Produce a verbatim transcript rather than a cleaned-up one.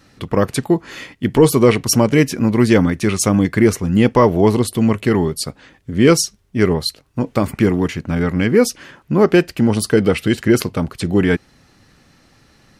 эту практику и просто даже посмотреть, ну, друзья мои, те же самые кресла не по возрасту маркируются. Вес и рост. Ну, там в первую очередь, наверное, вес, но опять-таки можно сказать, да, что есть кресла там категории